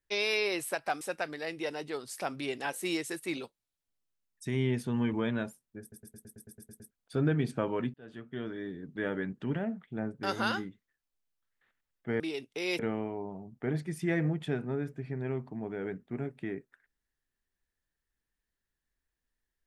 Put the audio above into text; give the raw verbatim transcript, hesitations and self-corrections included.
Esa, tam- esa también la de Indiana Jones, también, así, ese estilo. Sí, son muy buenas. Son de mis favoritas, yo creo, de, de aventura, las de Ajá, Indy. bien. eh, Pero, pero es que sí hay muchas, ¿no? De este género como de aventura que